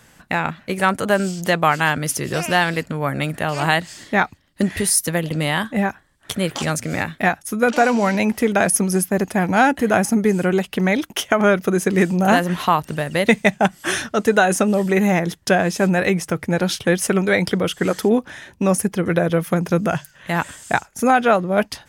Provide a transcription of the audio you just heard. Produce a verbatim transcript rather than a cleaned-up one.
Ja, ikke sant? Og den, det barnet er med i studio, så det er jo en liten warning til alle her. Ja. Hun puster veldig mye. Ja. Knirker ganske mye. Ja, så dette er en warning til deg som synes det er irriterende, til deg som begynner å lekke melk av å høre på disse lydene. Til deg som hater babyer. Ja, og til deg som nå blir helt, kjenner eggstokkene rasler, selv om du egentlig bare skulle ha to. Nå sitter du og vurderer å få en tredje. Ja. Ja, så nå er det advart.